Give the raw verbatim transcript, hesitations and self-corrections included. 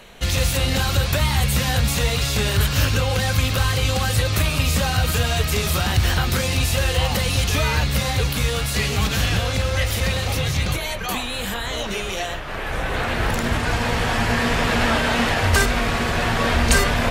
Just another bad temptation. No, everybody wants a piece of the divine. I'm pretty certain that you drug that guilty. No, you're a killer cause you get behind me, yeah.